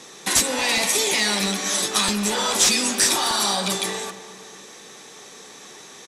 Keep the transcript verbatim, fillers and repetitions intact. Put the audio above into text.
with him on what you call